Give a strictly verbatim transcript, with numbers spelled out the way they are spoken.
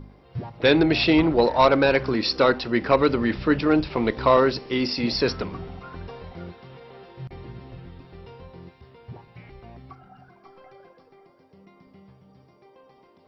Then the machine will automatically start to recover the refrigerant from the car's A C system.